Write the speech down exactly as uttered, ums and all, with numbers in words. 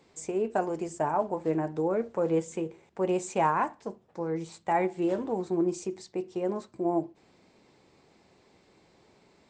e valorizar o governador por esse, por esse ato, por estar vendo os municípios pequenos com